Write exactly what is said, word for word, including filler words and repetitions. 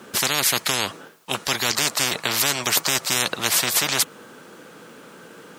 Tras ato, u përgatiti vend mbështetje dhe secilës